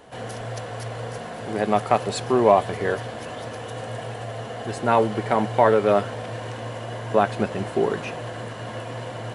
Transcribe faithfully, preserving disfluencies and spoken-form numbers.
Go ahead and I'll cut the sprue off of here. This now will become part of the blacksmithing forge.